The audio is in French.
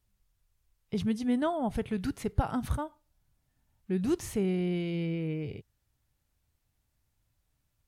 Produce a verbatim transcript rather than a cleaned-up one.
Et je me dis, mais non, en fait, le doute, c'est pas un frein. Le doute, c'est...